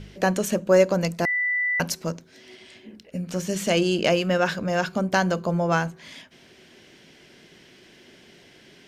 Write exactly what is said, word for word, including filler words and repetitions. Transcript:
tanto se puede conectar a Hotspot. Entonces ahí, ahí me vas, me vas contando cómo vas.